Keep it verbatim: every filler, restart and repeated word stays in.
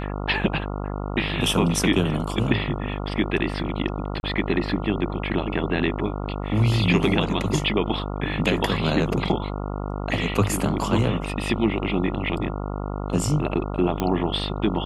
Et ça, Oh, parce ça que pérille incroyable. parce que t'as les souvenirs, parce que t'as les souvenirs de quand tu l'as regardé à l'époque. Si Oui, tu mais le bon, à regardes l'époque, maintenant, tu vas voir, tu vas voir d'accord, ouais, à qu'il est l'époque, vraiment, à l'époque, il est c'était vraiment. Non, incroyable. c'est c'est bon, j'en j'en ai un, j'en ai un. Vas-y. La, la vengeance de